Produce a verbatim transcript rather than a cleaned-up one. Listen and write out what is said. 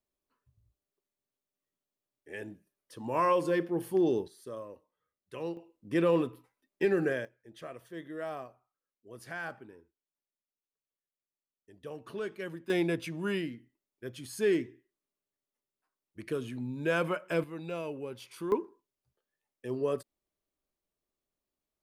And tomorrow's April Fool's, so don't get on the internet and try to figure out what's happening. And don't click everything that you read, that you see, because you never, ever know what's true and what's